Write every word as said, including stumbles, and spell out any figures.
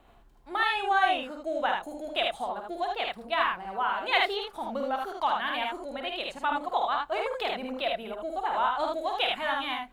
ไม่เว้ยคือกูแบบกูกูเก็บของแล้วกูก็เก็บทุกอย่างแล้วว่ะเนี่ยที่ของมึงแล้วคือก่อนหน้านี้คือกูไม่ได้เก็บใช่ป่ะมึงก็บอกว่าเอ้ยมึงเก็บดิมึงเก็บดิแล้วกูก็แบบว่าเออกูก็เก็บให้แล้วไง